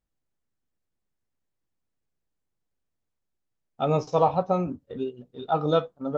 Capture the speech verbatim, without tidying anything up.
انا صراحه ال- الاغلب انا